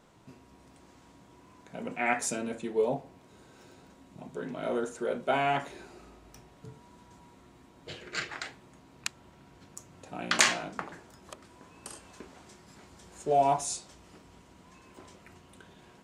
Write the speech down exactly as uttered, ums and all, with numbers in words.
kind of an accent, if you will. I'll bring my other thread back, tie in that floss.